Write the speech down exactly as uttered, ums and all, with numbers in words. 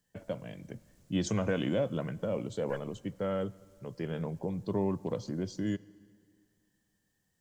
Exactamente. Y es una realidad lamentable. O sea, van al hospital, no tienen un control, por así decir,